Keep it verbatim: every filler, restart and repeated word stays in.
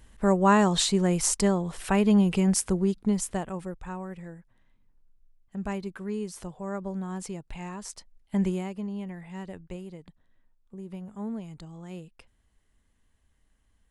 For a while she lay still, fighting against the weakness that overpowered her, and by degrees the horrible nausea passed and the agony in her head abated, leaving only a dull ache.